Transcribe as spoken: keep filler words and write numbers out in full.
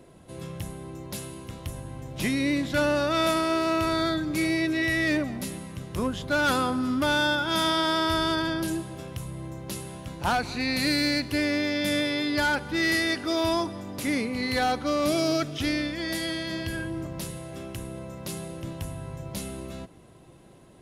지성이님 부스tamman 아시대 야티고 기야고치